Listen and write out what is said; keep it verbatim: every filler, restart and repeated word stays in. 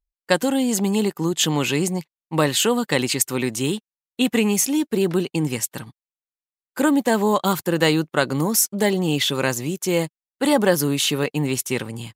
которые изменили к лучшему жизнь большого количества людей и принесли прибыль инвесторам. Кроме того, авторы дают прогноз дальнейшего развития преобразующего инвестирования.